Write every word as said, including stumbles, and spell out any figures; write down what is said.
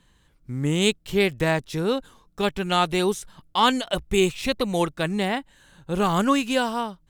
में खेढै च घटना दे उस अनअपेक्षत मोड़ कन्नै र्‌हान होई गेआ हा!